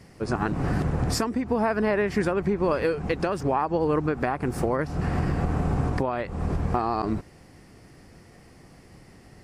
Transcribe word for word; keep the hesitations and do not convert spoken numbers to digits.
on. Some people haven't had issues. Other people, it, it does wobble a little bit back and forth, but um,